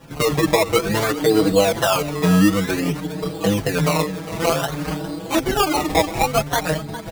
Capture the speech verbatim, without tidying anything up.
So if I put more stay with the glass house, you wouldn't be anything about it. I do not know.